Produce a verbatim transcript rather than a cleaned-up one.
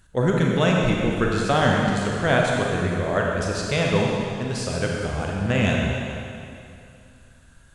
Or who can blame people for desiring to suppress what they regard as a scandal in the sight of God and man?